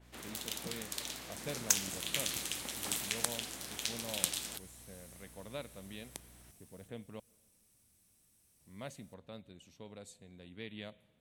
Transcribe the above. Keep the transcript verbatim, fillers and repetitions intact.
que hizo fue hacerla universal. Desde luego es bueno pues, eh, recordar también que, por ejemplo, más importante de sus obras en la Iberia